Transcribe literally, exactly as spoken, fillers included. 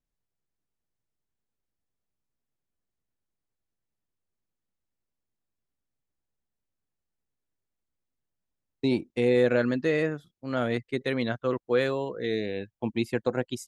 Sí, eh, realmente es una vez que terminas todo el juego, eh, cumplís ciertos requisitos